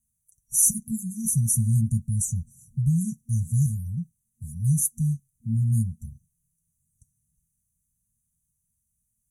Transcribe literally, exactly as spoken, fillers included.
sé que es el siguiente paso. Ve a verlo en este momento.